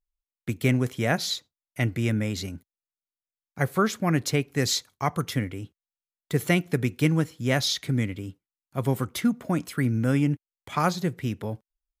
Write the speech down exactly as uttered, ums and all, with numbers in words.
Begin with yes and be amazing. I first want to take this opportunity to thank the Begin with Yes community of over two point three million positive people